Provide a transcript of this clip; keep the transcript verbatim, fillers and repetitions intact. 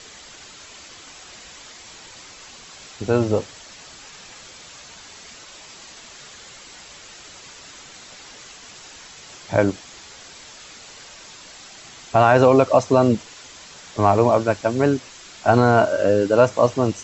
بالظبط. حلو. انا عايز اقول لك اصلا معلومه قبل ما اكمل. انا آه، درست اصلا